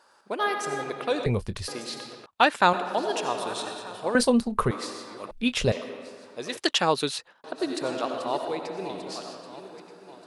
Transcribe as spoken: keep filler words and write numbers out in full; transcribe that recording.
When I examined the clothing of the deceased, I found on the trousers a horizontal crease on each leg, as if the trousers had been turned up halfway to the knees.